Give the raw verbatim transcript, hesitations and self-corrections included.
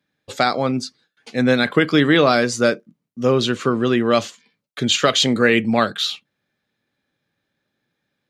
fat ones. And then I quickly realized that those are for really rough construction grade marks.